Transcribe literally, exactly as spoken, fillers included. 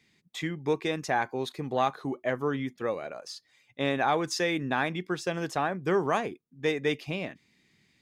two bookend tackles can block whoever you throw at us. And I would say ninety percent of the time, they're right. They they can.